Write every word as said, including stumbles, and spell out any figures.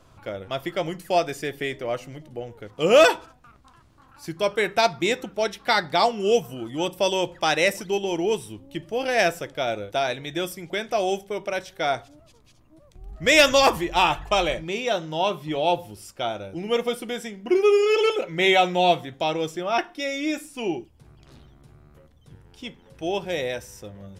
cara. Mas fica muito foda esse efeito, eu acho muito bom, cara. Hã? Se tu apertar B, tu pode cagar um ovo. E o outro falou, parece doloroso. Que porra é essa, cara? Tá, ele me deu cinquenta ovos pra eu praticar. sessenta e nove! Ah, qual é? sessenta e nove ovos, cara. O número foi subir assim. sessenta e nove. Parou assim. Ah, que isso? Que porra é essa, mano?